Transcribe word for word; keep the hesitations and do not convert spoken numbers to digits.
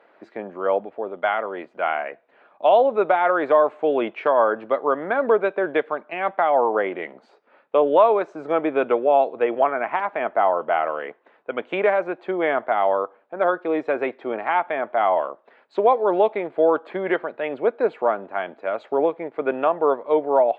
can drill before the batteries die. All of the batteries are fully charged, but remember that they're different amp hour ratings. The lowest is going to be the DeWalt with a one and a half amp hour battery. The Makita has a two amp hour, and the Hercules has a two and a half amp hour. So what we're looking for, two different things with this runtime test. We're looking for the number of overall